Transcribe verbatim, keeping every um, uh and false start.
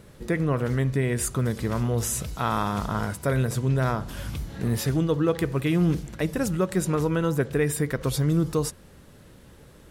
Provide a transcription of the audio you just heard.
Tecno realmente es con el que vamos a, a estar en la segunda, en el segundo bloque, porque hay un, hay tres bloques más o menos de trece, catorce minutos.